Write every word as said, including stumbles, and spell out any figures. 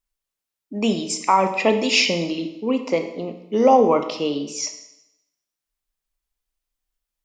These are traditionally written in lowercase.